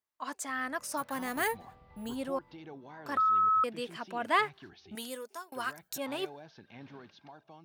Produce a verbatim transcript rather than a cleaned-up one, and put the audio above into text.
अचानक सपनामा मेरो देखा पर्दा मेरो त वाक्य नै